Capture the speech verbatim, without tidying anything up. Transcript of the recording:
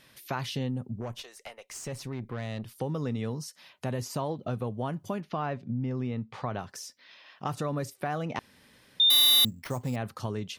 fashion, watches, and accessory brand for millennials that has sold over one point five million products. After almost failing out, dropping out of college,